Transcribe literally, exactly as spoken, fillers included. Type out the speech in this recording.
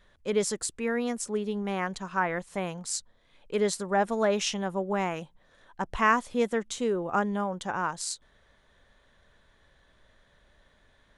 It is experience leading man to higher things. It is the revelation of a way, a path hitherto unknown to us.